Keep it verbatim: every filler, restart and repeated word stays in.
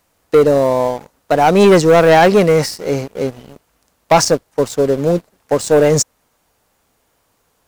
pero para mí ayudarle a alguien es, es, es pasa por sobre, por sobre